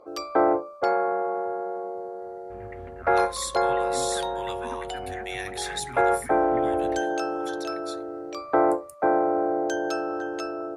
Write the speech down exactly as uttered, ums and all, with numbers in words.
Los Olas Boulevard can be accessed by the Ford Lauderdale water taxi.